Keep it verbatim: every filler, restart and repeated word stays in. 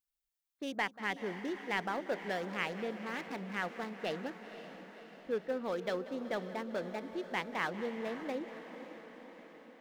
Khi Bạc Hà Thượng biết là báu vật lợi hại nên hóa thành hào quang chạy mất. Thừa cơ hội Đậu Tiên Đồng đang bận đánh Thiết Bản đạo nhân lén lấy.